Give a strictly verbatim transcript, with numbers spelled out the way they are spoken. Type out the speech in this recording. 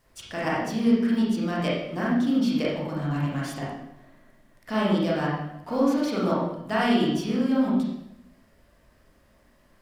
からじゅうくにちまで南京市で行われました。会議では、江蘇省のだいじゅうよんき